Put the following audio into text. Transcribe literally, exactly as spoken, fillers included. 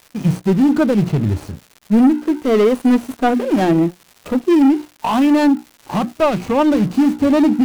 İstediğin kadar içebilirsin. Günlük kırk T L'ye sınırsız kaldı mı yani? Çok iyiymiş. Aynen. Hatta şu anda iki yüz T L'lik bir